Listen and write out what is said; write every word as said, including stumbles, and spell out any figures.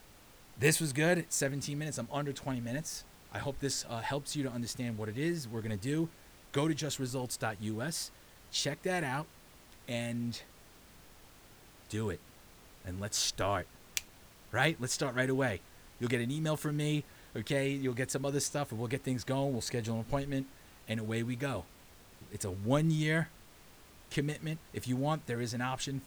This was good. seventeen minutes. I'm under twenty minutes. I hope this uh, helps you to understand what it is we're going to do. Go to just results dot U S. Check that out and do it. And let's start. Right? Let's start right away. You'll get an email from me. Okay? You'll get some other stuff, and we'll get things going. We'll schedule an appointment, and away we go. It's a one-year commitment. If you want, there is an option